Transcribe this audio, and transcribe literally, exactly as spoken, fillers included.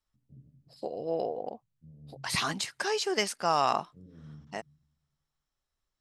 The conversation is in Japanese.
ほう。ほさんじゅっかい以上ですか。うん。え